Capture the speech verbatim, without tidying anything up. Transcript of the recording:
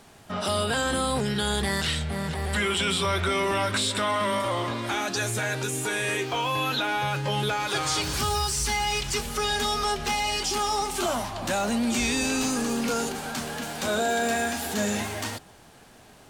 Feels just like a rock star. I just had to say, hola, hola. But your clothes say different on my bedroom floor. Darling, you look perfect.